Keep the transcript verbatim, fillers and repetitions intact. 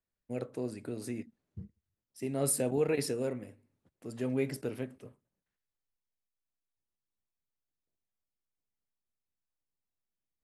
muertos y cosas así. Si no, se aburre y se duerme. Pues John Wick es perfecto.